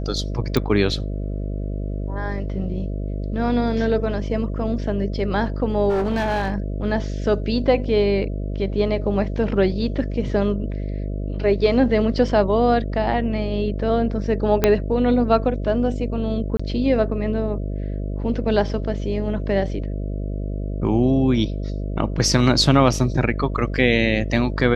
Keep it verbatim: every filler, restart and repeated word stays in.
Entonces, un poquito curioso. Ah, entendí. No, no, no lo conocíamos como un sándwich, más como una, una sopita que, que tiene como estos rollitos que son rellenos de mucho sabor, carne y todo, entonces como que después uno los va cortando así con un cuchillo y va comiendo junto con la sopa así unos pedacitos. Uy, no, pues suena, suena bastante rico. Creo que tengo que